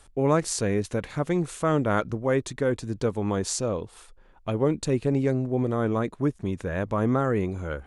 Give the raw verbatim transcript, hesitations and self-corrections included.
All I say is that having found out the way to go to the devil myself, I won't take any young woman I like with me there by marrying her.